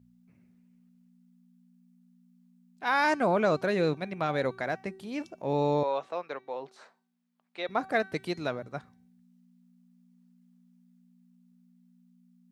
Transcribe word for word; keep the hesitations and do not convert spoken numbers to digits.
Ah, no, la otra yo me animaba a ver o Karate Kid o Thunderbolts. Que más Karate Kid, la verdad.